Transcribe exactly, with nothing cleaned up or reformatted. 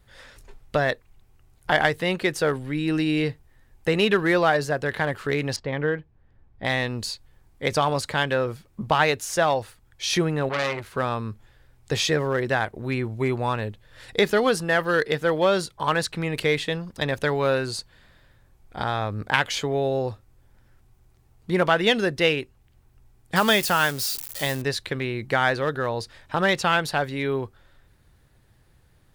But I, I think it's a really, they need to realize that they're kind of creating a standard, and it's almost kind of by itself shooing away from the chivalry that we, we wanted. If there was never, if there was honest communication, and if there was um, actual, you know, by the end of the date, how many times, and this can be guys or girls, how many times have you